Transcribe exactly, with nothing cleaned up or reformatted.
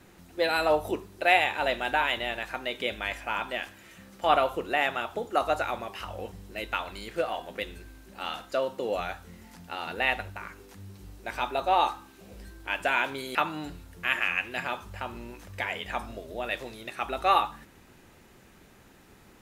เวลาเราขุดแร่อะไรมาได้เนี่ยนะครับในเกม Minecraft เนี่ยพอเราขุดแร่มาปุ๊บเราก็จะเอามาเผาในเตานี้เพื่อออกมาเป็นเจ้าตัวแร่ต่างๆนะครับแล้วก็อาจจะมีทำอาหารนะครับทำไก่ทำหมูอะไรพวกนี้นะครับแล้วก็